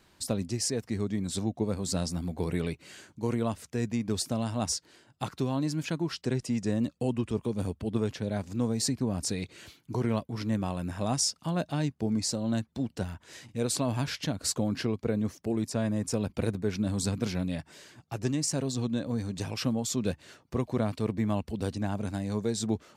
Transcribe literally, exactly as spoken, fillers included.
Stali desiatky hodín zvukového záznamu gorily. Gorila vtedy dostala hlas. Aktuálne sme však už tretí deň od utorkového podvečera v novej situácii. Gorila už nemá len hlas, ale aj pomyselné putá. Jaroslav Haščák skončil pre ňu v policajnej cele predbežného zadržania. A dnes sa rozhodne o jeho ďalšom osude. Prokurátor by mal podať návrh na jeho väzbu,